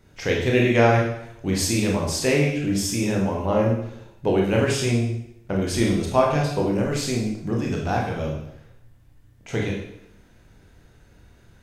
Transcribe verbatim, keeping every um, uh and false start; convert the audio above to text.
Trey Kennedy guy. We see him on stage, we see him online, but we've never seen, I mean, we've seen him in this podcast, but we've never seen really the back of him. Trey Kennedy.